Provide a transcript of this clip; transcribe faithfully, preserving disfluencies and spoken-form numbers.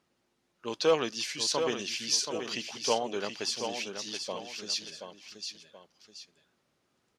L'auteur le diffuse sans bénéfice, au prix coûtant de l'impression définitive par un professionnel.